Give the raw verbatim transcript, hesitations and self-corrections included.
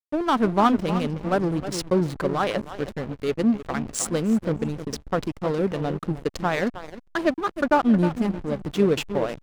Though not vaunting in bloodily disposed Goliath, returned David, drawing a sling from beneath his party-coloured and uncouth attire, I have not forgotten the example of the Jewish boy.